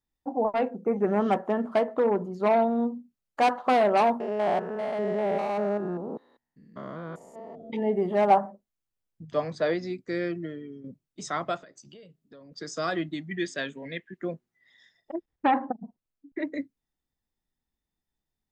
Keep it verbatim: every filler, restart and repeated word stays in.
On pourrait quitter demain matin très tôt, disons quatre heures. Là, on est déjà là. Donc, ça veut dire que le... il ne sera pas fatigué. Donc, ce sera le début de sa journée plutôt.